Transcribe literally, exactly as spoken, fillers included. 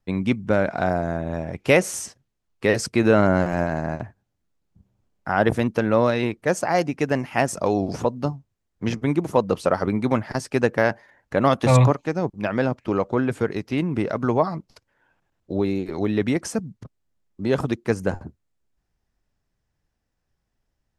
بنجيب آه كاس كاس كده، آه عارف انت اللي هو ايه، كاس عادي كده نحاس او فضة. مش بنجيبه فضة بصراحة، بنجيبه نحاس كده ك كنوع اه. تذكار كده، وبنعملها بطولة كل فرقتين بيقابلوا بعض، و... واللي بيكسب بياخد الكاس ده.